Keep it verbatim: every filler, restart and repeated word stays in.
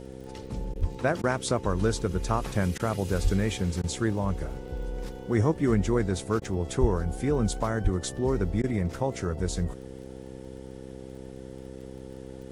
That wraps up our list of the top ten travel destinations in Sri Lanka. We hope you enjoyed this virtual tour and feel inspired to explore the beauty and culture of this incredible